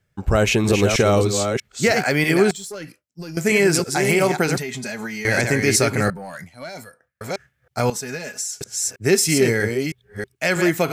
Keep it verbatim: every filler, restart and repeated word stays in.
impressions the on the shows. Yeah, I mean, it was just like, like the thing is, I hate all the presentations every year. I think they suck and are boring. However, I will say this: this year, every fucking